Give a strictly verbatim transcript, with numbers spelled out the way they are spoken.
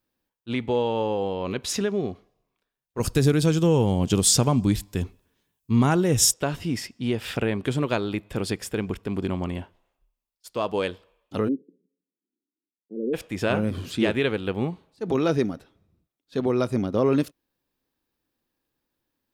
Λοιπόν, έψιλε μου. Προχτές ερωτήσα και το, και το Σάββαν που ήρθε. Μάλε Στάθης ή Εφραίμ, ποιος είναι ο καλύτερος εξτρέμ που ήρθε από την Ομονία? Στο ΑΠΟΕΛ. Εύτησα, γιατί ρε πέλε μου? Σε πολλά θέματα. Σε πολλά θέματα.